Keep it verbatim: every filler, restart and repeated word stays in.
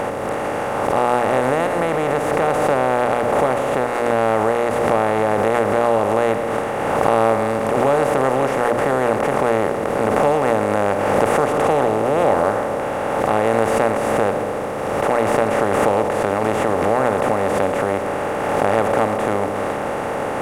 Uh, and then maybe discuss a, a question uh, raised by uh, David Bell of late. Um, was the Revolutionary period, and particularly Napoleon, uh, the first total war uh, in the sense that twentieth century folks, and at least you were born in the twentieth century, uh, have come to